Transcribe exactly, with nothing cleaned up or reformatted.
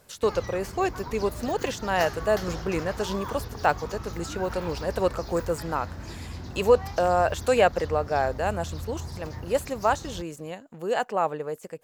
что-то происходит, и ты вот смотришь на это, да, и думаешь: "Блин, это же не просто так, вот это для чего-то нужно, это вот какой-то знак". И вот, э, что я предлагаю, да, нашим слушателям: если в вашей жизни вы отлавливаете какие